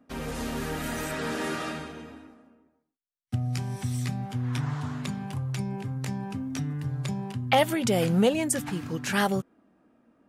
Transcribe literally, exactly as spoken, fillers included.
Every day, millions of people travel